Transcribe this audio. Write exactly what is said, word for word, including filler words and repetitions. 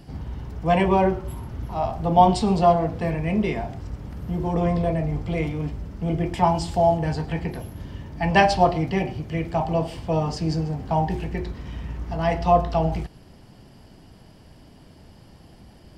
Whenever uh, the monsoons are there in India, you go to England and you play, you'll, you'll be transformed as a cricketer. And that's what he did. He played a couple of uh, seasons in county cricket, and I thought county